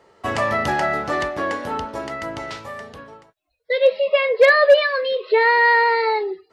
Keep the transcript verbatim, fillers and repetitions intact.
这里是讲周边有逆转。